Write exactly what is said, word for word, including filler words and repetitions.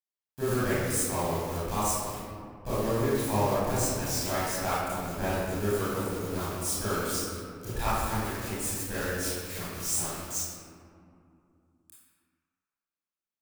River banks follow where possible, but where windfall or pessimist strikes back on the bed of the river over the mountain spurs, the pathfinder takes his bearings from the suns.